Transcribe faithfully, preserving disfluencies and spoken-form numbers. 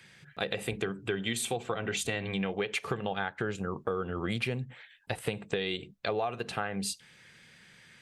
I, I think they're they're useful for understanding, you know, which criminal actors are, are in a region. I think they, a lot of the times,